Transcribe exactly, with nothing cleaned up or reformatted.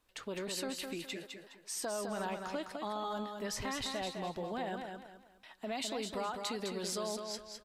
Twitter search feature. So when I click on this hashtag mobile web, I'm actually brought to the results